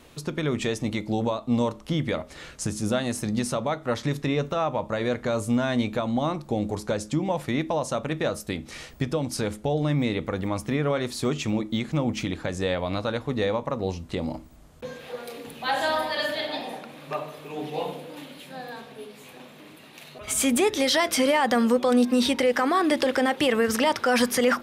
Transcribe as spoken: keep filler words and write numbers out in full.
Выступили участники клуба «Нордкипер». Состязания среди собак прошли в три этапа. Проверка знаний команд, конкурс костюмов и полоса препятствий. Питомцы в полной мере продемонстрировали все, чему их научили хозяева. Наталья Худяева продолжит тему. Пожалуйста, развернитесь. Сидеть, лежать рядом, выполнить нехитрые команды только на первый взгляд кажется легко.